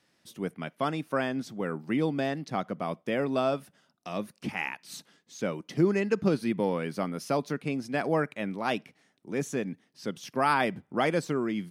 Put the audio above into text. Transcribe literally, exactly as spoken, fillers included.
with my funny friends where real men talk about their love of cats. So tune into Pussy Boys on the Seltzer Kings Network and like, listen, subscribe, write us a review.